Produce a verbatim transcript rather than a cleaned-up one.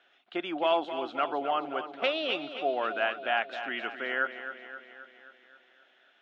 Kitty Wells was number one with Paying For That Backstreet Affair.